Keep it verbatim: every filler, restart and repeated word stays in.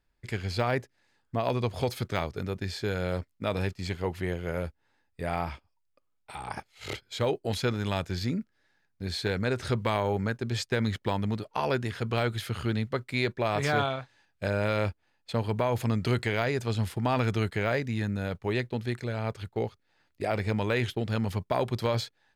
gezaaid, maar altijd op God vertrouwd. En dat is, uh, nou, dat heeft hij zich ook weer, uh, ja, ah, zo ontzettend in laten zien. Dus uh, met het gebouw, met de bestemmingsplan, er moeten alle die gebruikersvergunning, parkeerplaatsen. Ja. Uh, zo'n gebouw van een drukkerij. Het was een voormalige drukkerij die een uh, projectontwikkelaar had gekocht. Die eigenlijk helemaal leeg stond, helemaal verpauperd was.